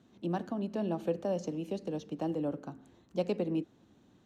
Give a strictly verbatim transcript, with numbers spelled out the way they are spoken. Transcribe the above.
y marca un hito en la oferta de servicios del Hospital de Lorca, ya que permite